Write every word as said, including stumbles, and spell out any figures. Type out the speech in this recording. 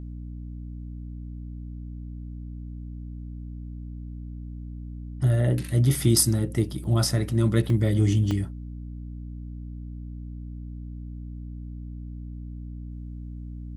É, é difícil, né, ter que- uma série que nem o Breaking Bad hoje em dia.